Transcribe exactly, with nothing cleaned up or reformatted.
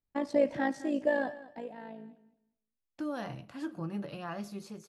啊，所以它是一个 A I。对，它是国内的 A I，类似于 Chat